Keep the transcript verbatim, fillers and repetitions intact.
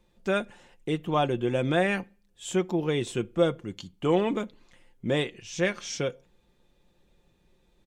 étoile de la mer, secourez ce peuple qui tombe, mais cherche